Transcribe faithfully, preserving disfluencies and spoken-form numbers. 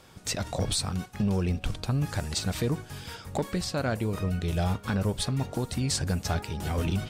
akka obsaan nooliin turtan kan isin affeeru qopheessaa raadiyoo Rongeelaa ana roobsan makkootii sagantaa keenya waliin